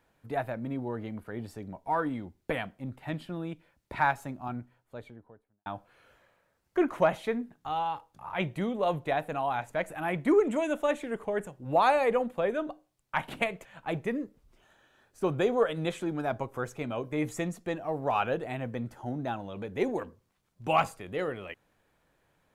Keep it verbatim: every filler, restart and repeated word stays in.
At that mini wargaming for Age of Sigmar, are you, bam, intentionally passing on Flesh Eater Courts for now? Good question. Uh, I do love death in all aspects, and I do enjoy the Flesh Eater Courts. Why I don't play them, I can't, I didn't. So they were initially, when that book first came out, they've since been eroded and have been toned down a little bit. They were busted. They were like,